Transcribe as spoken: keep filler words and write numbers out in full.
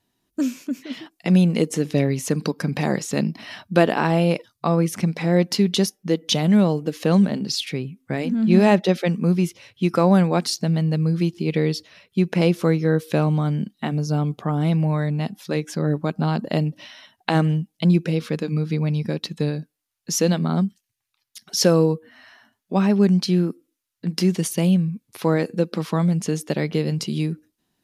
I mean, it's a very simple comparison, but I always compare it to just the general, the film industry, right? Mm-hmm. You have different movies. You go and watch them in the movie theaters. You pay for your film on Amazon Prime or Netflix or whatnot. And, um, and you pay for the movie when you go to the cinema. So why wouldn't you do the same for the performances that are given to you